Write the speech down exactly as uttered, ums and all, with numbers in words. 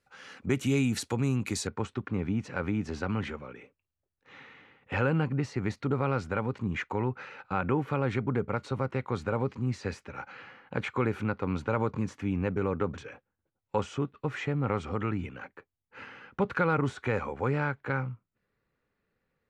byť její vzpomínky se postupně víc a víc zamlžovaly. Helena kdysi vystudovala zdravotní školu a doufala, že bude pracovat jako zdravotní sestra, ačkoliv na tom zdravotnictví nebylo dobře. Osud ovšem rozhodl jinak. Potkala ruského vojáka